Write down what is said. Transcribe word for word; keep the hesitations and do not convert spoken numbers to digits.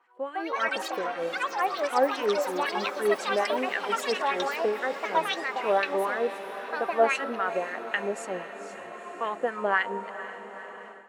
Fully orchestrated, Pardusi includes many of the sisters' favorite hymns to our Lord, the Blessed Mother, and the saints, both in Latin